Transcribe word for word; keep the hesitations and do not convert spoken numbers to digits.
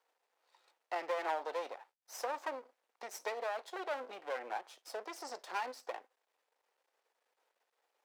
and then all the data. So from this data, I actually don't need very much. So this is a timestamp.